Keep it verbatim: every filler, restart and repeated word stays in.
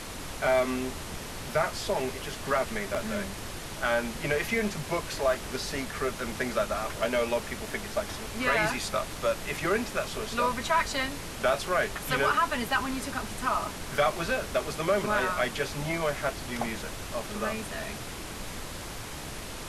Um, that song, it just grabbed me that day. Mm. And, you know, if you're into books like The Secret and things like that, I know a lot of people think it's like some yeah. crazy stuff, but if you're into that sort of stuff... Law of Attraction. That's right. So you what know, happened? Is that when you took up guitar? That was it. That was the moment. Wow. I, I just knew I had to do music after Amazing. that. Amazing.